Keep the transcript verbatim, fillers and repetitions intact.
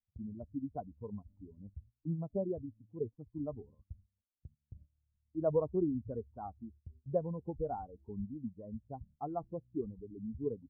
nell'attività di formazione in materia di sicurezza sul lavoro. I lavoratori interessati devono cooperare con diligenza all'attuazione delle misure di